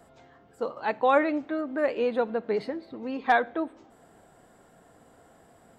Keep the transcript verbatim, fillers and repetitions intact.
So according to the age of the patients, we have to